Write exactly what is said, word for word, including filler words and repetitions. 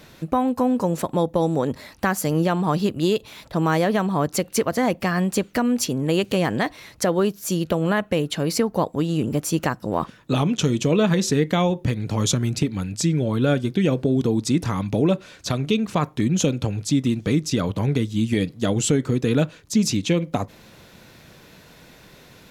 幫公共服務部門達成任何協議同埋有任何直接或者係間接金錢利益嘅人呢，就會自動咧被取消國會議員嘅資格嘅。嗱，咁除咗咧喺社交平台上面貼文之外咧，亦都有報道指譚寶咧曾經發短信同致電俾自由黨嘅議員，遊說佢哋咧支持將達